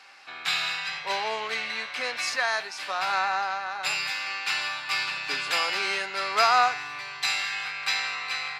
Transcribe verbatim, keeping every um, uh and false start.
only you can satisfy. There's honey in the rock,